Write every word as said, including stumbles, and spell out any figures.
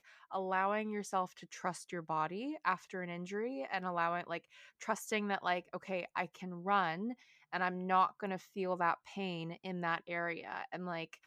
allowing yourself to trust your body after an injury and allowing, like, trusting that, like, okay, I can run and I'm not going to feel that pain in that area. And like,